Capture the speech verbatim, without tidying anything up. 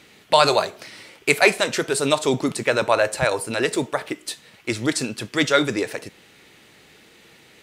By the way, if eighth note triplets are not all grouped together by their tails, then a little bracket is written to bridge over the affected